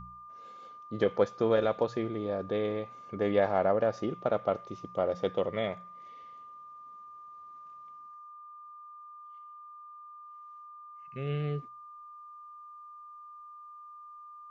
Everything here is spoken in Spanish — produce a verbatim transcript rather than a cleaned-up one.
Yo pues tuve la posibilidad de, de viajar a Brasil para participar a ese torneo. Mm,